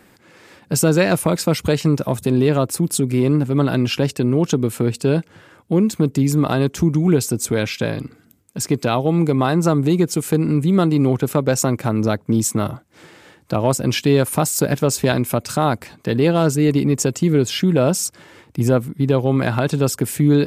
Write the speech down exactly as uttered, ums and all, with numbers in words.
Es sei sehr erfolgsversprechend, auf den Lehrer zuzugehen, wenn man eine schlechte Note befürchte, und mit diesem eine To-Do-Liste zu erstellen. Es geht darum, gemeinsam Wege zu finden, wie man die Note verbessern kann, sagt Niesner. Daraus entstehe fast so etwas wie ein Vertrag. Der Lehrer sehe die Initiative des Schülers, dieser wiederum erhalte das Gefühl,